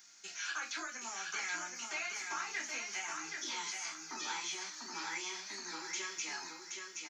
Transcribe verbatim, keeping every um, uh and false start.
I tore them all down. They had spiders in them. Yes, Elijah, Maria, and little Jojo.